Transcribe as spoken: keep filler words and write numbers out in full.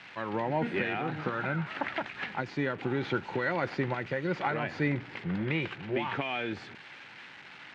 All right, Romo, Faber, yeah. Kernan. I see our producer, Quayle. I see Mike Higgins. I right. don't see me. Wow. Because